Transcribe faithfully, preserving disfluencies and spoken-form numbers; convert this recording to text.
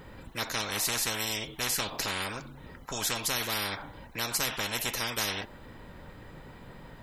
นักข่าวเอเชียเสรีได้สอบถามผู้ชมใช้ว่าน้ำใช้ไปในทิศทางใด